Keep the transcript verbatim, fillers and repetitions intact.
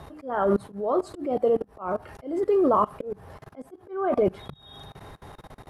The clowns waltzed together in the park, eliciting laughter as they pirouetted.